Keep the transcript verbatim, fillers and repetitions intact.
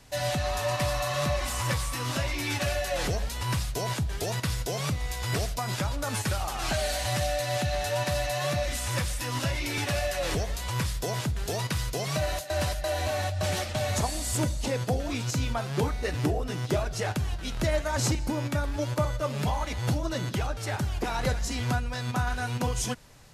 보이지만 놀 때 노는 여자, 이때다 싶으면 묶었던 머리 푸는 여자, 가렸지만 웬만한 노출